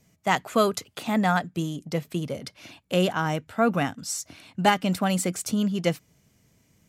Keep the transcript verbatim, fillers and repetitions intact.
that, quote, cannot be defeated, A I programs. Back in twenty sixteen, he defeated